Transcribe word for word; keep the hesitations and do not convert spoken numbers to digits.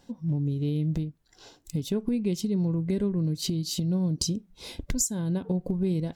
mu mirembe. Ekyokuyiga ekiri mu lugero luno kye kino nti tusaana okubeera